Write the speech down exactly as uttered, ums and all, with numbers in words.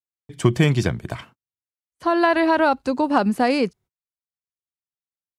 조태인 기자입니다. 설날을 하루 앞두고 밤사이